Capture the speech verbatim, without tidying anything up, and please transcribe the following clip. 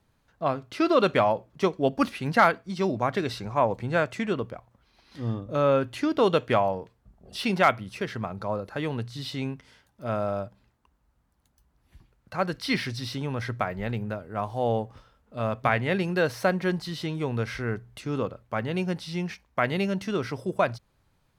啊 Tudor 的表就我不评价一九五八这个型号，我评价 Tudor 的表。嗯，呃 Tudor 的表性价比确实蛮高的，它用的机芯，呃，它的计时机芯用的是百年灵的，然后呃百年灵的三针机芯用的是 Tudor 的，百年灵跟机芯百年灵跟 Tudor 是互换。